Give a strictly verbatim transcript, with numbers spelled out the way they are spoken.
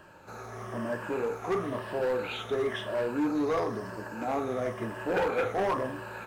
And I could, couldn't afford steaks, I really loved them. But now that I can afford, afford them,